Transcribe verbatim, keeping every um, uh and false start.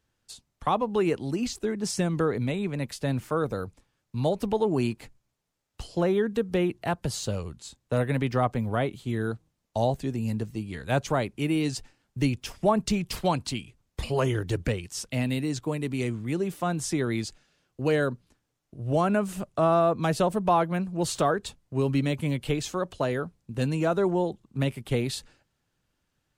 probably at least through December. It may even extend further. Multiple a week, player debate episodes that are going to be dropping right here all through the end of the year. That's right. It is the twenty twenty player debates, and it is going to be a really fun series where one of uh, myself or Bogman will start. We'll be making a case for a player. Then the other will make a case.